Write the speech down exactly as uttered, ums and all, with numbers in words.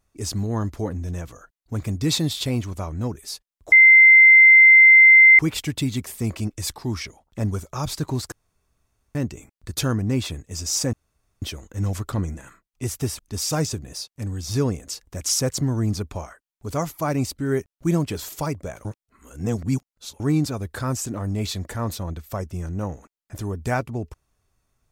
is more important than ever. When conditions change without notice, quick strategic thinking is crucial. And with obstacles pending, determination is essential in overcoming them. It's this decisiveness and resilience that sets Marines apart. With our fighting spirit, we don't just fight battle, and then we... Marines are the constant our nation counts on to fight the unknown. And through adaptable